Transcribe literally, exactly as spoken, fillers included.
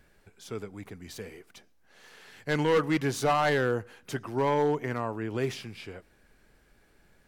so that we can be saved. And Lord, we desire to grow in our relationship